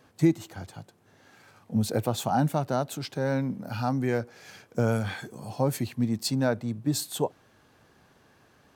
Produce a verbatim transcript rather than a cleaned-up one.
Tätigkeit hat. Um es etwas vereinfacht darzustellen, haben wir äh, häufig Mediziner, die bis zur